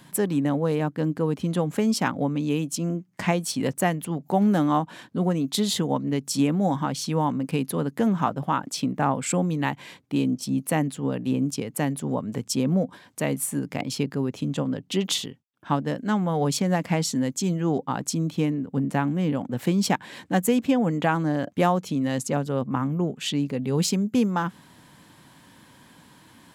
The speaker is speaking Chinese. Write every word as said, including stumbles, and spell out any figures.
这里呢，我也要跟各位听众分享，我们也已经开启了赞助功能哦。如果你支持我们的节目哈，希望我们可以做得更好的话，请到说明栏点击赞助的连结，赞助我们的节目。再次感谢各位听众的支持。好的，那么我现在开始呢，进入啊今天文章内容的分享。那这一篇文章呢，标题呢叫做“忙碌是一个流行病吗？”